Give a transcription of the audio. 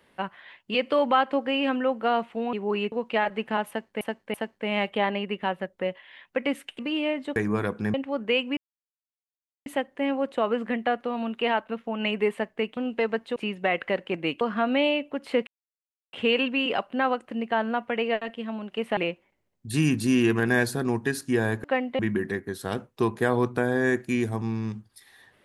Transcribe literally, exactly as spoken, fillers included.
अ, ये तो बात हो गई, हम लोग अ, फोन वो ये को क्या दिखा सकते सकते सकते हैं क्या नहीं दिखा सकते। बट इसकी भी है जो कई बार अपने। content वो देख भी सकते हैं, वो चौबीस घंटा तो हम उनके हाथ में फोन नहीं दे सकते कि उन पे बच्चों चीज बैठ करके देख, तो हमें कुछ खेल भी अपना वक्त निकालना पड़ेगा कि हम उनके साथ जी जी, ये मैंने ऐसा नोटिस किया है कंटेंट। कभी बेटे के साथ। तो क्या होता है कि हम